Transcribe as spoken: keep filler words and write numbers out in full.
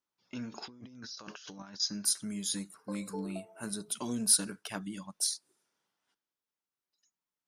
Including such licensed music legally has its own set of caveats.